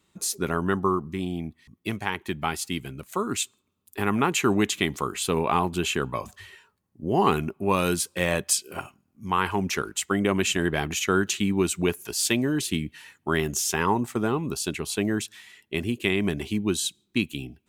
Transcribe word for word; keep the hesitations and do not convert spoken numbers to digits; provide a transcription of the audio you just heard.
that I remember being impacted by Stephen. The first, and I'm not sure which came first, so I'll just share both. One was at uh, my home church, Springdale Missionary Baptist Church. He was with the singers. He ran sound for them, the Central Singers, and he came and he was speaking